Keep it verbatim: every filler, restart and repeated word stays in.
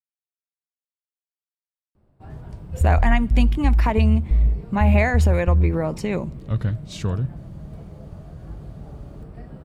So, and I'm thinking of cutting my hair so it'll be real too. Okay, shorter.